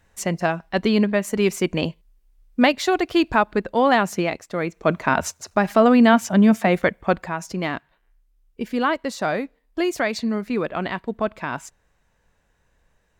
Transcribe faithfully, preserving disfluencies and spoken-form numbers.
Centre at the University of Sydney. Make sure to keep up with all our C X Stories podcasts by following us on your favourite podcasting app. If you like the show, please rate and review it on Apple Podcasts.